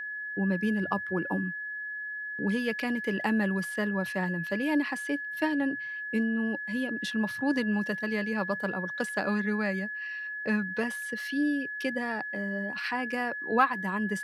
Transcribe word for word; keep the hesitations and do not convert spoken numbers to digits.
وما بين الأب والأم، وهي كانت الأمل والسلوى فعلًا، فليه أنا حسيت فعلًا إنه هي مش المفروض المتتالية ليها بطل أو القصة أو الرواية، آآ بس في كده آآ حاجة وعد عند